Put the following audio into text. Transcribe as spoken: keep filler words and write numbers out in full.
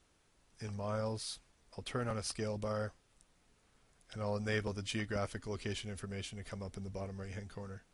in miles. I'll turn on a scale bar, and I'll enable the geographic location information to come up in the bottom right hand corner.